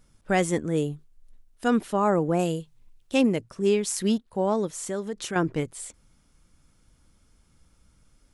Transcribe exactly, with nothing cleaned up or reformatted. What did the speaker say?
Presently, from far away, came the clear, sweet call of silver trumpets.